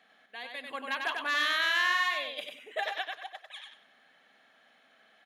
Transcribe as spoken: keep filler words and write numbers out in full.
ได้เป็นคนรับดอกไม้